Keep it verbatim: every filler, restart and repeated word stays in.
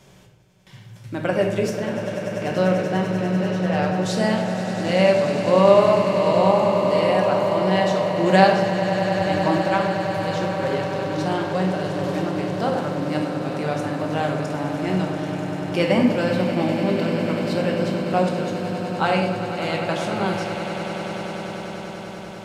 Me parece triste que a todo lo que está enfrente se le acuse de boicot o de razones oscuras en contra de sus proyectos. No se dan cuenta desde el gobierno que toda la comunidad educativa está en contra de lo que están haciendo, que dentro de esos conjuntos de profesores de esos claustros hay eh, personas